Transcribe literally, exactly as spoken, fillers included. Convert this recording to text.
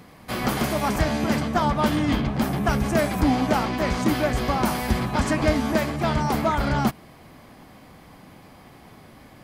Ma sempre stava lì, tan segura de si misma, a seguir venga la barra.